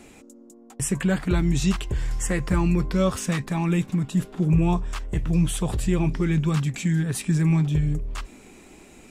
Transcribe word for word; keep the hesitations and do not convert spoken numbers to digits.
C'est clair que la musique, ça a été un moteur, ça a été un leitmotiv pour moi et pour me sortir un peu les doigts du cul, excusez-moi du...